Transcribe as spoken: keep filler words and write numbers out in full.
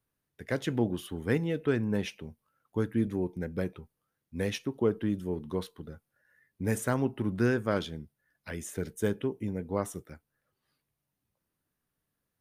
Така че благословението е нещо, което идва от небето. Нещо, което идва от Господа. Не само труда е важен, а и сърцето и нагласата.